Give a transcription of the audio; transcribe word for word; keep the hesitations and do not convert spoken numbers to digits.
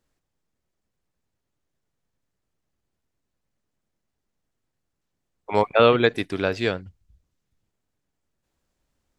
Como una doble titulación.